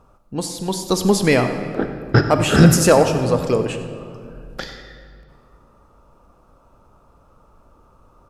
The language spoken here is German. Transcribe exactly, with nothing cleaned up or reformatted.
Muss, muss, das muss mehr. Habe ich letztes Jahr auch schon gesagt, glaube ich.